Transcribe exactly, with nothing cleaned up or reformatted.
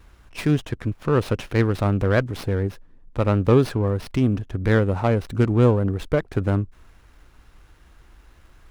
choose to confer such favors on their adversaries, but on those who are esteemed to bear the highest good will and respect to them.